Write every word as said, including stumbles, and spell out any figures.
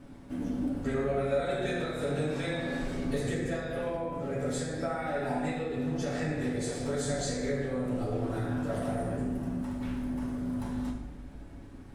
Pero lo verdaderamente trascendente es que el teatro representa el anhelo de mucha gente que se expresa en secreto en una urna transparente.